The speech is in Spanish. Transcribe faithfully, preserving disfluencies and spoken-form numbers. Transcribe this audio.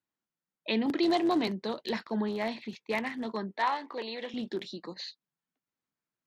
En un primer momento, las comunidades cristianas no contaban con libros litúrgicos.